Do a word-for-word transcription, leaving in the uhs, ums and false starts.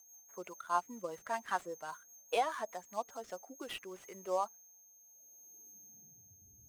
Fotografen Wolfgang Hasselbach. Er hat das Nordhäuser Kugelstoß Indoor